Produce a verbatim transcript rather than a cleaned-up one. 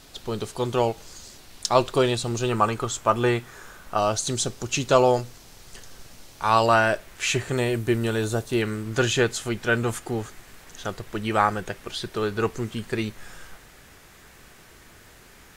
z point of control. Altcoiny samozřejmě malinko spadly, s tím se počítalo, ale všechny by měly zatím držet svoji trendovku. Když se na to podíváme, tak prostě to je dropnutí, který